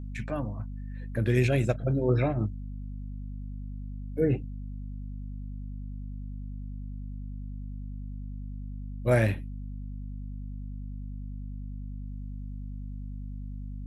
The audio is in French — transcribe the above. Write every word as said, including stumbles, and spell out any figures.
Je sais pas moi, quand les gens ils apprenaient aux gens oui. Ouais.